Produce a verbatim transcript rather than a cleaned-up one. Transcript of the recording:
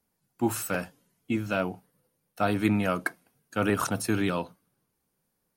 Bwffe, Iddew, Daufiniog, Goruwchnaturiol.